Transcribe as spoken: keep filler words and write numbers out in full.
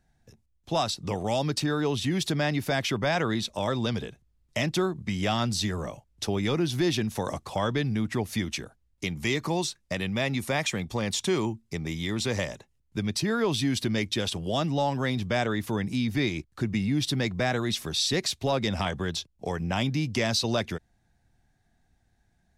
Plus, the raw materials used to manufacture batteries are limited. Enter Beyond Zero, Toyota's vision for a carbon-neutral future. In vehicles and in manufacturing plants, too, in the years ahead. The materials used to make just one long-range battery for an E V could be used to make batteries for six plug-in hybrids or ninety gas-electric.